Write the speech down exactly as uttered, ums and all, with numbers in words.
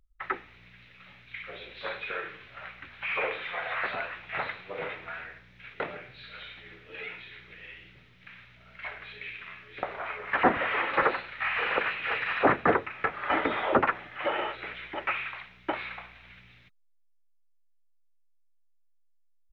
President Secretary, shows us right outside, whatever matter you'd like to discuss with you relating to a uh, conversation